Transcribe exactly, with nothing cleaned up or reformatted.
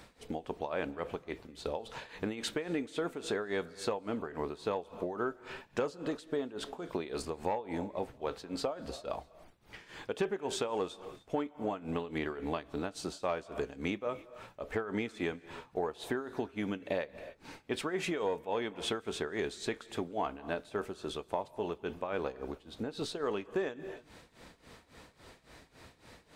multiply and replicate themselves, and the expanding surface area of the cell membrane, or the cell's border, doesn't expand as quickly as the volume of what's inside the cell. A typical cell is zero point one millimeter in length, and that's the size of an amoeba, a paramecium, or a spherical human egg. Its ratio of volume to surface area is six to one, and that surface is a phospholipid bilayer, which is necessarily thin